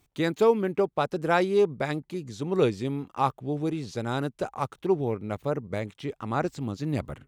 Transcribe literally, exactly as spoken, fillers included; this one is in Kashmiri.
کینٛژو مِنٹو پتہٕ درٛایہِ بینٛکٕکہِ زٕ مُلٲزِم، اکھ وُہ وُہُر زنانہٕ تہٕ اکھ تٔرہ وُہُر نفر بینٛک چہِ عمارژ منٛزٕ نٮ۪بر۔